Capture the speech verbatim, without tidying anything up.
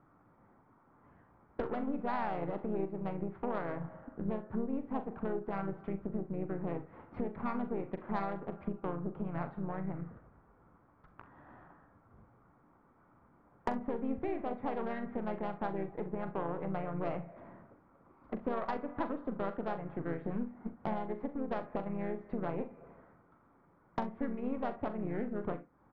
But when he died at the age of ninety-four, the police had to close down the streets of his neighborhood to accommodate the crowd of people who came out to mourn him. And so these days I try to learn from my grandfather's example in my own way. And so I just published a book about introversion, and it took me about seven years to write. And for me, that seven years was like